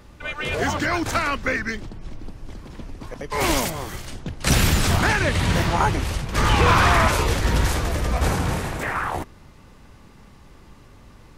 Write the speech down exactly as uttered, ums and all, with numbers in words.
It's go time, baby! Medic!